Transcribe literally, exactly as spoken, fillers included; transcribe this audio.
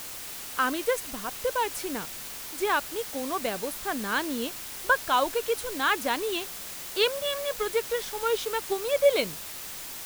আমি জাস্ট ভাবতে পারছি না যে আপনি কোনও ব্যবস্থা না নিয়ে বা কাউকে কিছু না জানিয়ে এমনি এমনি প্রোজেক্টের সময়সীমা কমিয়ে দিলেন।